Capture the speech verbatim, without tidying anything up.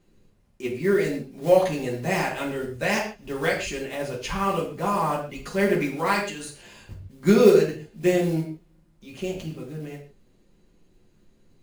if you're in walking in that, under that direction as a child of God, declared to be righteous, good, then you can't keep a good man.